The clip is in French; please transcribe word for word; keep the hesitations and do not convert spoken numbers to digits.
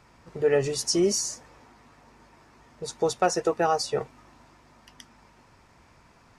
de la justice ne se pose pas cette opération.